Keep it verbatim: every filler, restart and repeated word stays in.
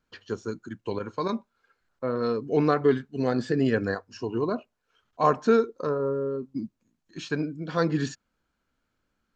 açıkçası kriptoları falan. Ee, onlar böyle bunu hani senin yerine yapmış oluyorlar. Artı e, işte hangi risk